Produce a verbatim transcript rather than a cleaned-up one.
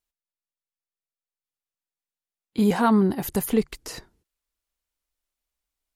I hamn efter flykt.